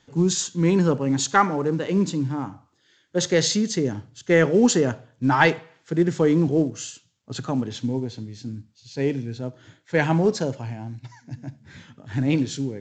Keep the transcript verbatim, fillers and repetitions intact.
Guds menigheder bringer skam over dem, der ingenting har. Hvad skal jeg sige til jer? Skal jeg rose jer? Nej, for det får ingen ros. Og så kommer det smukke, som vi sådan, så sagde det lidt op. For jeg har modtaget fra Herren. Han er egentlig sur,